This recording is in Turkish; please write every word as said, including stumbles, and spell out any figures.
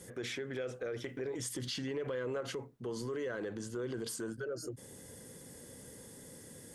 yaklaşıyor. Biraz erkeklerin istifçiliğine bayanlar çok bozulur yani. Bizde öyledir. Sizde nasıl?